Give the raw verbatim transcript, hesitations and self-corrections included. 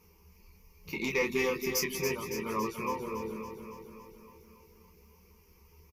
Il a une carrière exceptionnelle, hein, mais malheureusement, euh,